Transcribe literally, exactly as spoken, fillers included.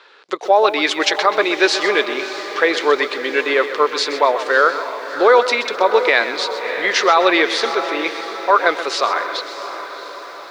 The qualities which accompany this unity, praiseworthy community of purpose and welfare, loyalty to public ends, mutuality of sympathy, are emphasized.